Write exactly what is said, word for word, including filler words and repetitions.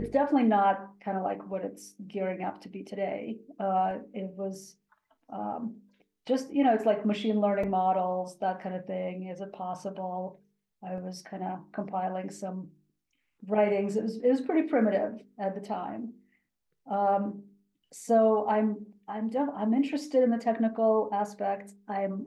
It's definitely not kind of like what it's gearing up to be today. Uh, it was um, just, you know, it's like machine learning models, that kind of thing. Is it possible? I was kind of compiling some writings. It was it was pretty primitive at the time. Um, so I'm I'm def- I'm interested in the technical aspects. I'm